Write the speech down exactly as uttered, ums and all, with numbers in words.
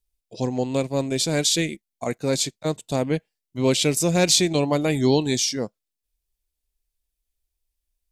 Hormonlar falan değişiyor. Her şey arkadaşlıktan tut abi. Bir başarısı her şey normalden yoğun yaşıyor.